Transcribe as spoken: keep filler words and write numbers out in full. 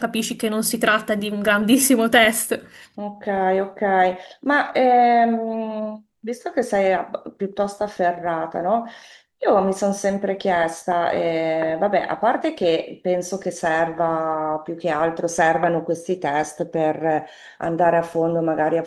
capisci che non si tratta di un grandissimo test. Ok, ok, ma ehm, visto che sei ab- piuttosto afferrata, no? Io mi sono sempre chiesta, eh, vabbè, a parte che penso che serva più che altro, servano questi test per andare a fondo magari a